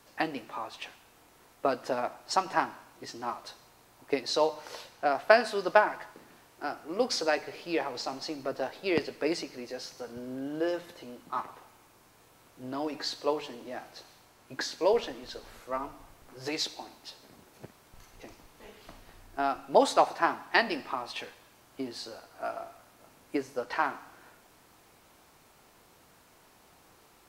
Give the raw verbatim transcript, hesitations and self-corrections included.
ending posture. But uh, sometimes it's not. Okay, so uh, fan through the back uh, looks like here have something, but uh, here is basically just the lifting up. No explosion yet. Explosion is from this point. Okay. Uh, most of the time, ending posture is uh, uh, is the time